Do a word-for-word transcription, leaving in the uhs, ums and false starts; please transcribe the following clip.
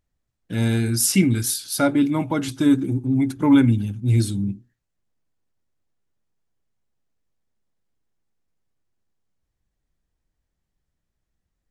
É seamless, sabe? Ele não pode ter muito probleminha, em resumo.